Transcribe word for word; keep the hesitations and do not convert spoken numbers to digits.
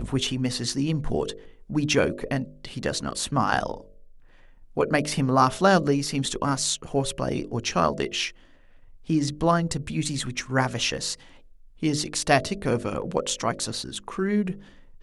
of which he misses the import. We joke, and he does not smile. What makes him laugh loudly seems to us horseplay or childish. He is blind to beauties which ravish us. He is ecstatic over what strikes us as crude.